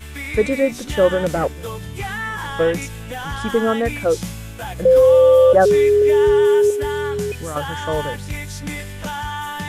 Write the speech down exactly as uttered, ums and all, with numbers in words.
fidgeted the children about birds, keeping on their coat, and the others were on her shoulders.